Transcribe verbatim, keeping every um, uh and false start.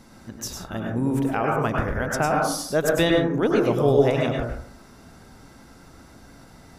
I moved out of my parents' house. That's been really the whole hang-up.